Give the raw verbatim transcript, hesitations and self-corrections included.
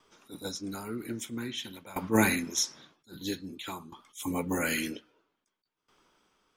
that there's no information about brains that didn't come from a brain.